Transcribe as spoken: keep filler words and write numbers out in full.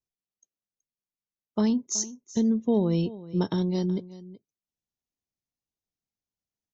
Faint yn fwy mae angen